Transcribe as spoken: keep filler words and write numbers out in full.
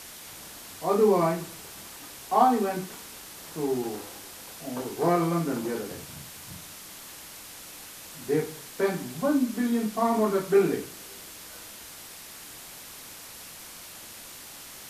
Otherwise, I went to uh, Royal London the other day. They spent one billion pounds on that building.